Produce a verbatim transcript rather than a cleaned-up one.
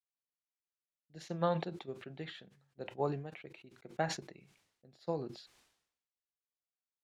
This amounted to a prediction that volumetric heat capacity in solids